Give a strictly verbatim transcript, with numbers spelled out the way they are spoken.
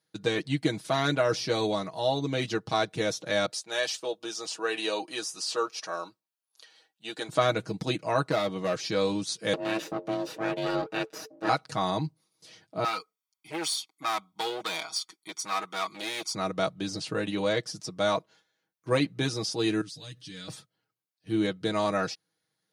that you can find our show on all the major podcast apps. Nashville Business Radio is the search term. You can find a complete archive of our shows at nashville business radio x dot com. Uh, here's my bold ask. It's not about me. It's not about Business Radio X. It's about great business leaders like Jeff who have been on our show.